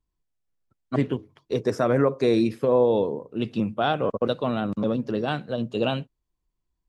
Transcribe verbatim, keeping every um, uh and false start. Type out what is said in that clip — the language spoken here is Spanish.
No sé si tú este, sabes lo que hizo Linkin Park ahora con la nueva integra- la integrante.